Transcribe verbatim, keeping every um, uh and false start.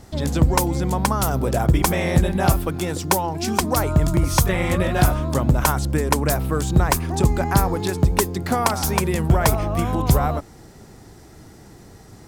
Arose in my mind, would I be man enough against wrong? Choose right and be standing up. From the hospital that first night, took an hour just to get the car seat in right. People driving